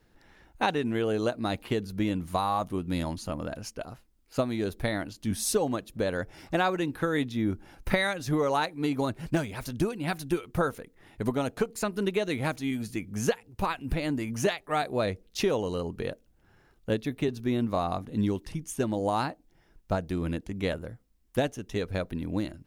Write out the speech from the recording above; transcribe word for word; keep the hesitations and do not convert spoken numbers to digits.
I didn't really let my kids be involved with me on some of that stuff. Some of you as parents do so much better. And I would encourage you, parents who are like me going, no, you have to do it and you have to do it perfect. If we're going to cook something together, you have to use the exact pot and pan the exact right way. Chill a little bit. Let your kids be involved, and you'll teach them a lot by doing it together. That's a tip helping you win.